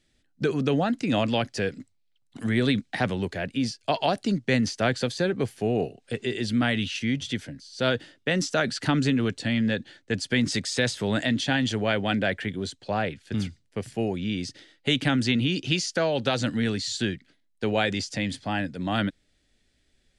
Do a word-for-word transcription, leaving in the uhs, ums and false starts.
The, the one thing I'd like to really have a look at is I, I think Ben Stokes, I've said it before, it, has made a huge difference. So Ben Stokes comes into a team that, that's been successful and, and changed the way one-day cricket was played for, mm. th- for four years. He comes in, he, his style doesn't really suit the way this team's playing at the moment.